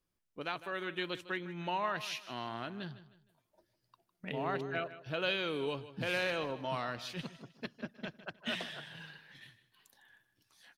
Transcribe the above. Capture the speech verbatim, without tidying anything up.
Without further ado, let's bring Marsh on. Marsh, hello. Hello, Marsh.